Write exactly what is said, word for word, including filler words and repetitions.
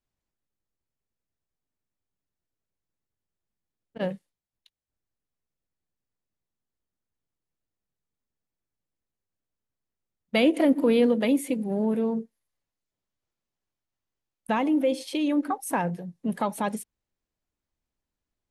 É. Bem tranquilo, bem seguro. Vale investir em um calçado. Um calçado